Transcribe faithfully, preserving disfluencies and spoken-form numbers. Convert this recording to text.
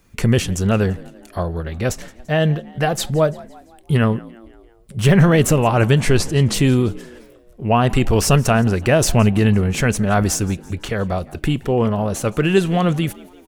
commission's another R word, I guess. And that's what, you know, generates a lot of interest into why people sometimes, I guess, want to get into insurance. I mean, obviously we, we care about the people and all that stuff, but it is one of the